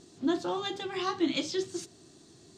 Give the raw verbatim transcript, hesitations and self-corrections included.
And that's all that's ever happened. It's just the